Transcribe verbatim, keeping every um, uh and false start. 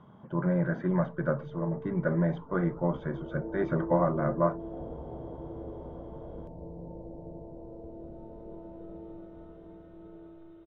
Turniiri silmas pidades olema kindel mees põhikoosseisus, et teisel kohal läheb lahti.